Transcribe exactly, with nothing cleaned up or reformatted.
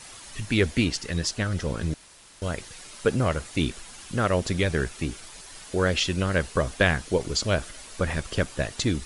To be a beast and a scoundrel in life, but not a thief, not altogether a thief, or I should not have brought back what was left, but have kept that too.